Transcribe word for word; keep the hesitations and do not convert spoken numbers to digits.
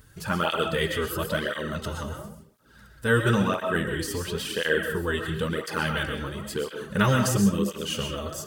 time out of the day to reflect on your own mental health. There have been a lot of great resources shared for where you can donate time and or money to, and I'll link some of those in the show notes.